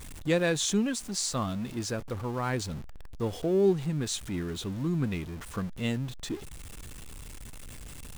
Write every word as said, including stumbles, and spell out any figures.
Yet as soon as the sun is at the horizon, the whole hemisphere is illuminated from end to end.